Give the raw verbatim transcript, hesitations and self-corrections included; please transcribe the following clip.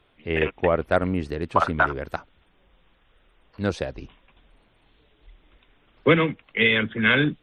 eh, coartar mis derechos y mi libertad. No sé a ti. Bueno, eh, al final